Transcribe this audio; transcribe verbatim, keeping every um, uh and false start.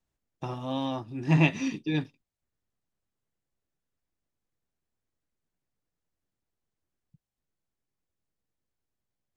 Oh, yo-